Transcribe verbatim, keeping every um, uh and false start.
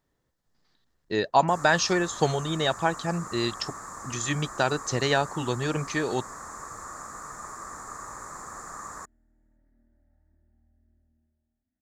Ee, ama ben şöyle somonu yine yaparken e, çok cüzi miktarda tereyağı kullanıyorum ki o